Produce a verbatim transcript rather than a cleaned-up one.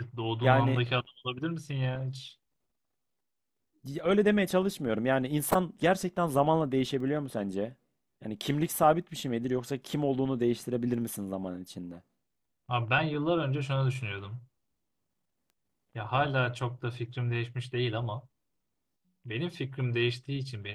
Doğduğun Yani andaki adam olabilir misin ya hiç? öyle demeye çalışmıyorum. Yani insan gerçekten zamanla değişebiliyor mu sence? Yani kimlik sabit bir şey midir yoksa kim olduğunu değiştirebilir misin zaman içinde? Abi ben yıllar önce şunu düşünüyordum. Ya hala çok da fikrim değişmiş değil ama benim fikrim değiştiği için